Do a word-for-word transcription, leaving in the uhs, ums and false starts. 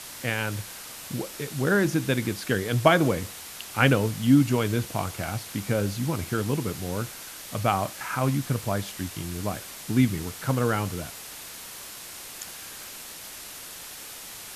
And wh- where is it that it gets scary? And by the way, I know you joined this podcast because you want to hear a little bit more about how you can apply streaking in your life. Believe me, we're coming around to that.